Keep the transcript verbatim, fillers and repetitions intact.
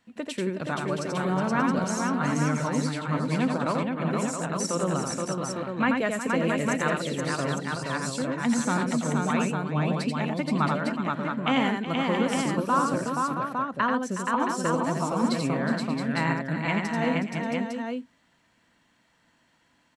the truth about what's going on around us. I am your host, Marlena Ruddle, and this is episode eleven. My guest today is Alistair Soule, pastor and son of a white, multi-ethnic mother, and Lakota father. Alex is also a volunteer at an anti, anti,